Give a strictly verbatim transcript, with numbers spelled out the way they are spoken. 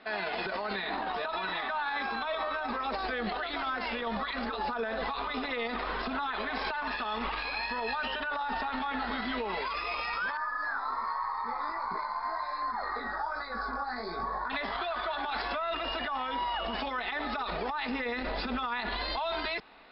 Yeah, they're on it. They're Some on of you it. guys may remember us doing pretty nicely on Britain's Got Talent, but we're here tonight with Samsung for a once in a lifetime moment with you all. And it's not got much further to go before it ends up right here tonight